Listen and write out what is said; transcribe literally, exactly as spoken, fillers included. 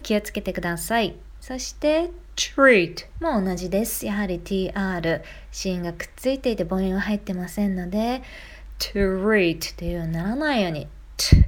気をつけてください。そして treat も同じです。やはり ティーアール 子音がくっついていて母音は入ってませんので treat というようにならないように